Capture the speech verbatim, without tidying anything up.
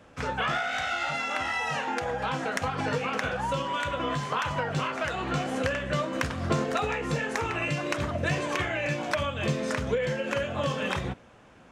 Monster, monster, monster, so mother, monster, monster, Oasis, honey, this cheering funny, we're the